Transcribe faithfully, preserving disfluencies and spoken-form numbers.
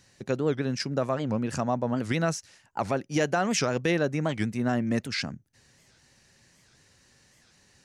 בכדורגל אין שום דברים, לא מלחמה במלווינס, אבל ידענו שהרבה ילדים ארגנטינאים מתו שם.